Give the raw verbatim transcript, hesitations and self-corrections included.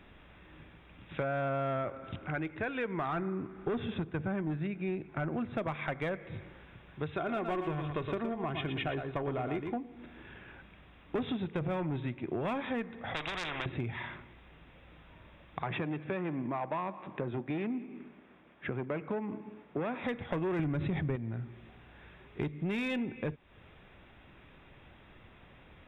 فهنتكلم عن أسس التفاهم الزيجي، هنقول سبع حاجات بس أنا برضو هختصرهم عشان مش عايز أطول عليكم. أسس التفاهم الزيجي: واحد، حضور المسيح عشان نتفاهم مع بعض كزوجين، مش واخد بالكم؟ واحد، حضور المسيح بيننا. اتنين،